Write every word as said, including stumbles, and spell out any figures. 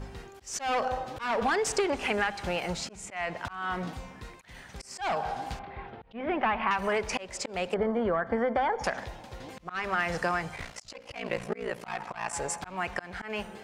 So uh, one student came up to me and she said, um, so, do you think I have what it takes to make it in New York as a dancer? My mind's going, this chick came to three of the five classes. I'm like, honey,